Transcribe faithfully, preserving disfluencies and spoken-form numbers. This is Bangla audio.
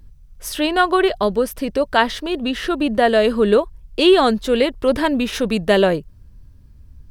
শ্রীনগরে অবস্থিত কাশ্মীর বিশ্ববিদ্যালয় হল এই অঞ্চলের প্রধান বিশ্ববিদ্যালয়।